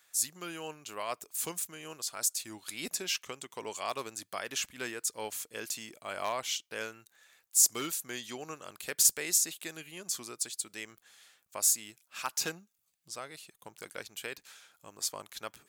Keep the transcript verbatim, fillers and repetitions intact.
sieben Millionen, Girard fünf Millionen. Das heißt, theoretisch könnte Colorado, wenn sie beide Spieler jetzt auf L T I R stellen, zwölf Millionen an Cap Space sich generieren, zusätzlich zu dem, was sie hatten, sage ich. Kommt ja gleich ein Trade. Das waren knapp